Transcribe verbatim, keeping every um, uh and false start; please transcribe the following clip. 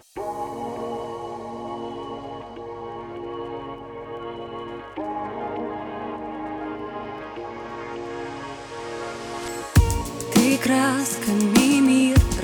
Ты красками мир